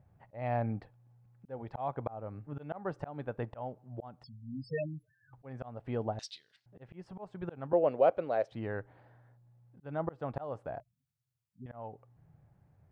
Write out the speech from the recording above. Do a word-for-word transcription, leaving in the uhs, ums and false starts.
and that we talk about him, the numbers tell me that they don't want to use him when he's on the field last year. If he's supposed to be their number one weapon last year, the numbers don't tell us that. You know,